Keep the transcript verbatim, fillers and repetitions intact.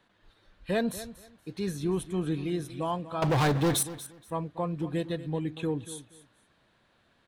Hence, it is used to release long carbohydrates from conjugated molecules.